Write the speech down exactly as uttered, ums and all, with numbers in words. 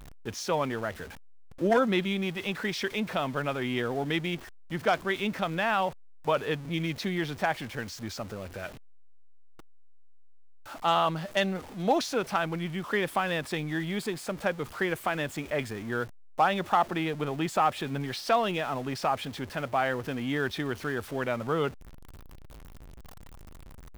It's still on your record. Or maybe you need to increase your income for another year, or maybe you've got great income now, but it, you need two years of tax returns to do something like that. Um, and most of the time when you do creative financing, you're using some type of creative financing exit. You're buying a property with a lease option, and then you're selling it on a lease option to a tenant buyer within a year or two or three or four down the road.